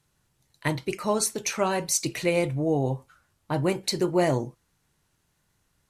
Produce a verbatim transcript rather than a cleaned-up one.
And because the tribes declared war, I went to the well.